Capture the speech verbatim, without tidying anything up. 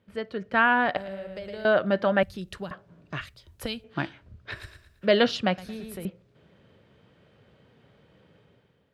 disait tout le temps, euh, ben là, mettons, maquille-toi. Arc. Tu sais? Ouais. Ben là, je suis maquillée, tu sais.